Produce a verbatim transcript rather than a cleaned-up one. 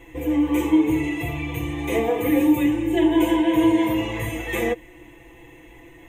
Every winter